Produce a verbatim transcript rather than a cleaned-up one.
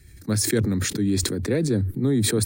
атмосферном, что есть в отряде, ну и все остальное.